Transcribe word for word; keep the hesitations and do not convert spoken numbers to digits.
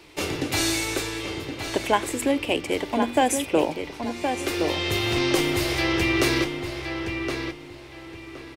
The flat is located on the first floor. On the first floor.